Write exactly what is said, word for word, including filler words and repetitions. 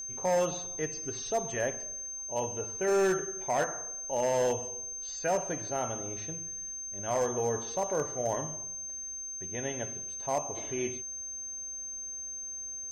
because it's the subject of the third part of self-examination in our Lord's Supper form, beginning at the top of page